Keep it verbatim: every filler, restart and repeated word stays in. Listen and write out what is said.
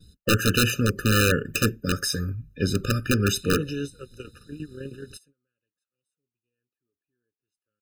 or traditional pro kickboxing, is a popular sport. Images of the pre-rendered